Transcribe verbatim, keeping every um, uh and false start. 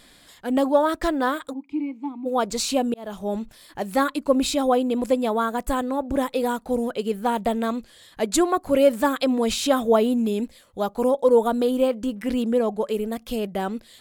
Naguo wa kana gukire thaa mugwanja cia miaraho thaa ikumi cia hwaini muthenya wa gatano mbura igakorwo igithandana. Juma kuri thaa imwe cia hwaini ugakorwo urugameire degree mirongo iri na kenda